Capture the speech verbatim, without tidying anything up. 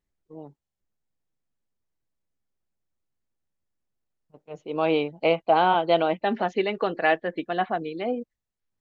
Sí, lo que decimos, y está, ya no es tan fácil encontrarse así con la familia y